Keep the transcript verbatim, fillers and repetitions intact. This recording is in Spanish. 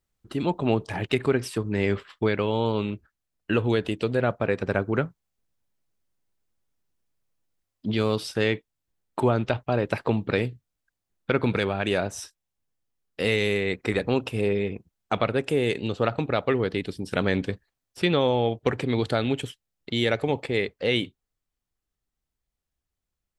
Último, como tal que coleccioné fueron los juguetitos de la paleta Drácula. Yo sé cuántas paletas compré, pero compré varias. Eh, quería como que, aparte que no solo las compraba por el juguetito, sinceramente, sino porque me gustaban muchos. Y era como que, hey,